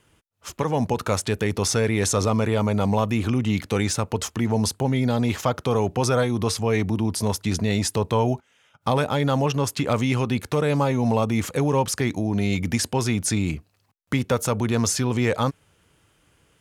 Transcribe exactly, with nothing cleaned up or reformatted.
V prvom podcaste tejto série sa zameriame na mladých ľudí, ktorí sa pod vplyvom spomínaných faktorov pozerajú do svojej budúcnosti s neistotou, ale aj na možnosti a výhody, ktoré majú mladí v Európskej únii k dispozícii. Pýtať sa budem Silvie An...